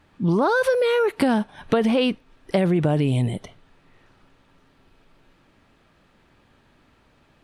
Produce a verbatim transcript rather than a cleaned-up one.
love America, but hate everybody in it.